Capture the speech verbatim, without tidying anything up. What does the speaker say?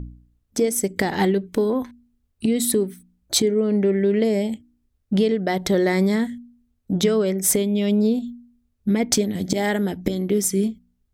Jessica Alupo, Yusuf Chirundu Lule, Gilbert Olanya, Joel Senyonyi, Martin Ojar Mapenduzi,